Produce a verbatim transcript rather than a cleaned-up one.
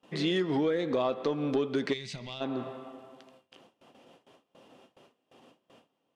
जीव हुए गौतम बुद्ध के समान।